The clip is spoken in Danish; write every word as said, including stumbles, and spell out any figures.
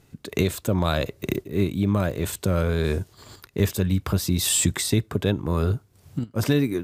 efter mig, øh, i mig efter, øh, efter lige præcis succes på den måde. Mm. Og slet ikke,